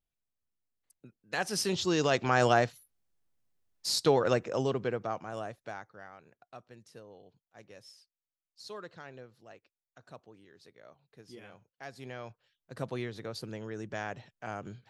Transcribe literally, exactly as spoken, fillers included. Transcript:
that's essentially like my life story, like a little bit about my life background up until, I guess, sort of kind of like a couple years ago. Because, yeah. you know, as you know, a couple years ago, something really bad um,